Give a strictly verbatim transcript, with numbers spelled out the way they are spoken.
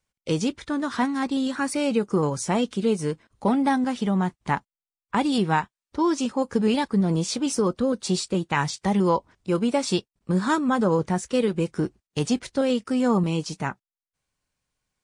エジプトの反アリー派勢力を抑えきれず混乱が広まった。アリーは当時北部イラクの西ビスを統治していたアシュタルを呼び出し、ムハンマドを助けるべくエジプトへ行くよう命じた。